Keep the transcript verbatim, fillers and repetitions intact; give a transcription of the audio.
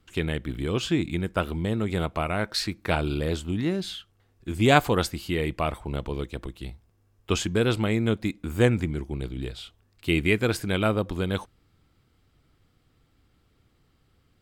και να επιβιώσει, είναι ταγμένο για να παράξει καλές δουλειές. Διάφορα στοιχεία υπάρχουν από εδώ και από εκεί. Το συμπέρασμα είναι ότι δεν δημιουργούν δουλειές. Και ιδιαίτερα στην Ελλάδα που δεν έχουμε